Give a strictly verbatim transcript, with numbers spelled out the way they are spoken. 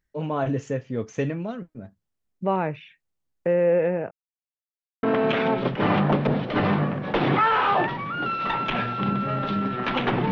O maalesef yok. Senin var mı? Var. Ee,